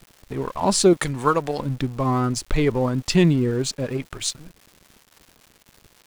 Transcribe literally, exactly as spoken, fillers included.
They were also convertible into bonds payable in ten years at eight percent.